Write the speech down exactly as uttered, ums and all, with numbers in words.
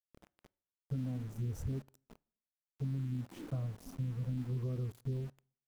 mil novecentos e dezassete, o mundo estava celebrando agora o seu